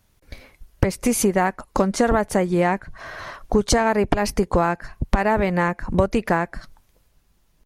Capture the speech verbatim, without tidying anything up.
Pestizidak, kontserbatzaileak, kutsagarri plastikoak, parabenak, botikak...